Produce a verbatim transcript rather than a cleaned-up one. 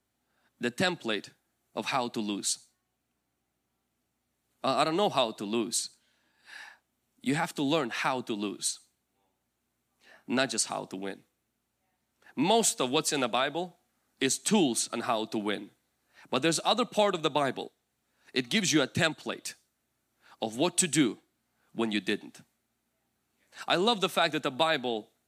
the template of how to lose. Uh, I don't know how to lose. You have to learn how to lose, not just how to win. Most of what's in the Bible is tools on how to win. But there's other part of the Bible. It gives you a template of what to do when you didn't. I love the fact that the Bible